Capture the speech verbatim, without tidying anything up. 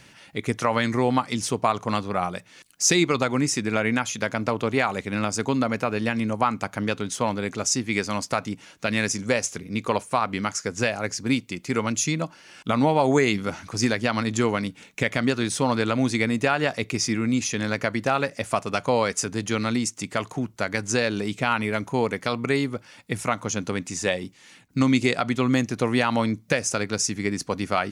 e che trova in Roma il suo palco naturale. Sei protagonisti della rinascita cantautoriale che nella seconda metà degli anni novanta ha cambiato il suono delle classifiche sono stati Daniele Silvestri, Niccolò Fabi, Max Gazzè, Alex Britti, Tiro Mancino. La nuova wave, così la chiamano i giovani, che ha cambiato il suono della musica in Italia e che si riunisce nella capitale è fatta da Coez, dei giornalisti, Calcutta, Gazzelle, I Cani, Rancore, Calbrave e Franco centoventisei. Nomi che abitualmente troviamo in testa alle classifiche di Spotify.